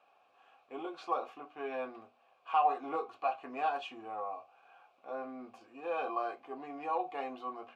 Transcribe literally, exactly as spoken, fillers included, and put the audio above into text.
It looks like flipping how it looks back in the Attitude Era. And yeah, like, I mean, the old games on the